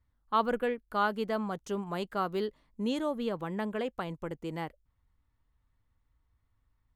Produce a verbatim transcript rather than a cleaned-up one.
அவர்கள் காகிதம் மற்றும் மைக்காவில் நீரோவிய வண்ணங்களைப் பயன்படுத்தினர்.